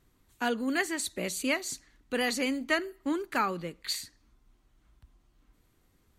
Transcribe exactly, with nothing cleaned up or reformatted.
Algunes espècies presenten un càudex.